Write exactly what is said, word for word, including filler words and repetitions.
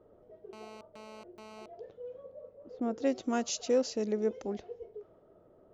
смотреть матч челси ливерпуль